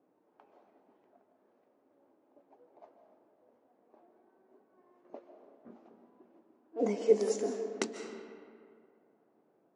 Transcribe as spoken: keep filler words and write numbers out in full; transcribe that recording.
देखिए दोस्तों,